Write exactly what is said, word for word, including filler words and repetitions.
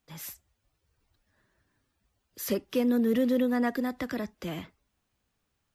です。石鹸のぬるぬるがなくなったからって、